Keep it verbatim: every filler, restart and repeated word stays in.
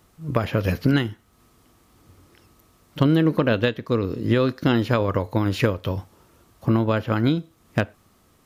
場所ですね。トンネルから出てくる蒸気機関車を録音しようと、この場所にや